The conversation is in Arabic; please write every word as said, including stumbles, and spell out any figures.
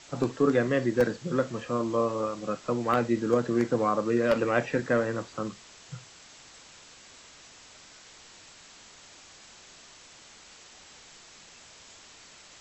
الدكتور جامعي بيدرس بيقول لك ما شاء الله مرتبه معدي دلوقتي ويركب عربية اللي معاه في شركة هنا في سنة.